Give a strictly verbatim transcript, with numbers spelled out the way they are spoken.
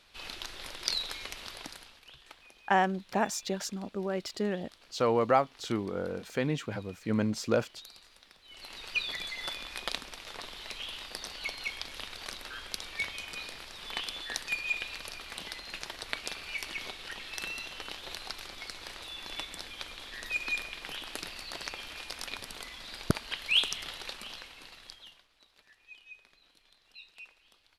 Um, that's just not the way to do it. So we're about to uh, finish. We have a few minutes left.